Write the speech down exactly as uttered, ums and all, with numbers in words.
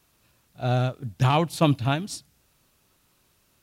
uh, doubt sometimes.